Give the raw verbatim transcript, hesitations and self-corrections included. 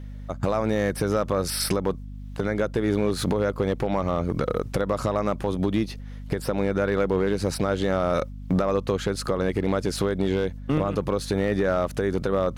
A hlavne cez zápas, lebo ten negativizmus Boh ako nepomáha. Treba chalana povzbudiť, keď sa mu nedarí, lebo vie, že sa snaží a dáva do toho všetko, ale niekedy máte svoje dni, že mm. vám to proste nejde a vtedy to treba